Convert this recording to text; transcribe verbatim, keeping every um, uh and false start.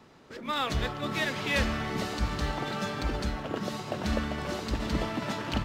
Mom, let's go get him, kid.